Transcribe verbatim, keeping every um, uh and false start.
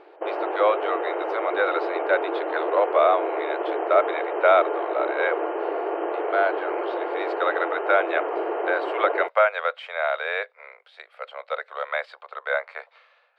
Visto che oggi l'Organizzazione Mondiale della Sanità dice che l'Europa ha un inaccettabile ritardo, l'area euro, immagino non si riferisca alla Gran Bretagna, eh, sulla campagna vaccinale, mh, sì, faccio notare che l'O M S potrebbe anche